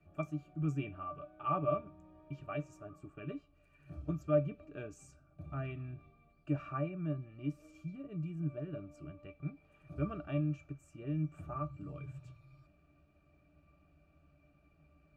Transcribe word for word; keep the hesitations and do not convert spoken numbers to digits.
was ich übersehen habe. Aber ich weiß es rein zufällig. Und zwar gibt es ein Geheimnis hier in diesen Wäldern zu entdecken, wenn man einen speziellen Pfad läuft.